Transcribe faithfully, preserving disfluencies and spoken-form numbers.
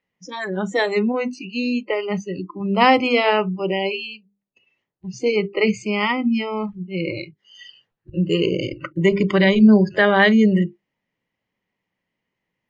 Ya, o sea, de muy chiquita, en la secundaria, por ahí, no sé, trece años, de, de, de que por ahí me gustaba alguien de